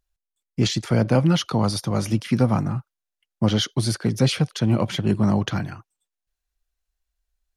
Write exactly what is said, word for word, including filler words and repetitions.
Jeśli twoja dawna szkoła została zlikwidowana, możesz uzyskać zaświadczenie o przebiegu nauczania.